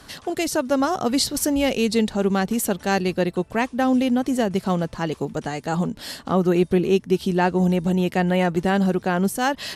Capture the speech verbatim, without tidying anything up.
उनकै शब्दमा अविश्वसनीय एजेन्टहरूमाथि सरकारले गरेको क्र्याकडाउनले नतिजा देखाउन थालेको बताएका हुन्। आउँदो अप्रिल एकदेखि लागू हुने भनिएका नयाँ विधानहरूका अनुसार